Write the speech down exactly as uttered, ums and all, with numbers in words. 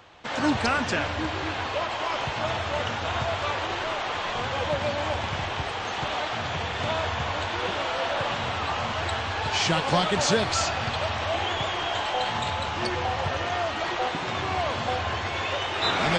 Through contact. Shot clock at six. And